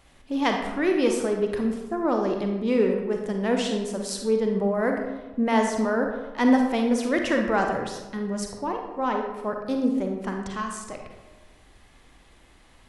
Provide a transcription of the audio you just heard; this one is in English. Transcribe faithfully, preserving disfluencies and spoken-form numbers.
He had previously become thoroughly imbued with the notions of Swedenborg, Mesmer, and the famous Richard brothers, and was quite ripe for anything fantastic.